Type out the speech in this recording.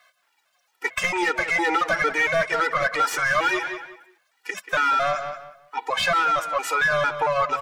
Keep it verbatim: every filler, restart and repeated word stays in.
Pequeña, pequeña nota que no tiene nada que ver con la clase de hoy, que está apoyada, sponsoreada por los